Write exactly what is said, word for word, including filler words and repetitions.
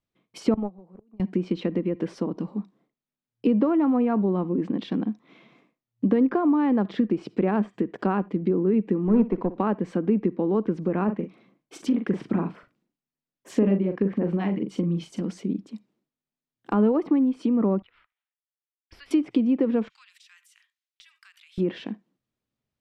сьомого грудня тисяча дев'ятисотого. І доля моя була визначена. Донька має навчитись прясти, ткати, білити, мити, копати, садити, полоти, збирати. Стільки справ, серед яких не знайдеться місця у світі. Але ось мені сім років. Сусідські діти вже в школі вчаться. Чим Катря гірше?